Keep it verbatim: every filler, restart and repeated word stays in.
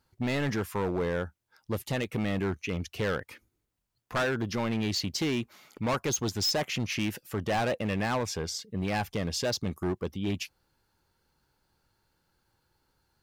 Manager for Aware, Lieutenant Commander James Carrick. Prior to joining A C T, Marcus was the section chief for data and analysis in the Afghan Assessment Group at the H